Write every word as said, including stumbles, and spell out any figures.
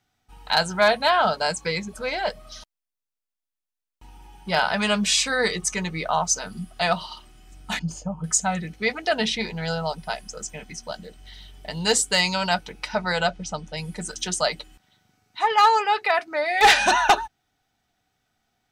as of right now, that's basically it. Yeah, I mean, I'm sure it's gonna be awesome. I, oh, I'm so excited. We haven't done a shoot in a really long time, so it's gonna be splendid. And this thing, I'm gonna have to cover it up or something, because it's just like, hello, look at me!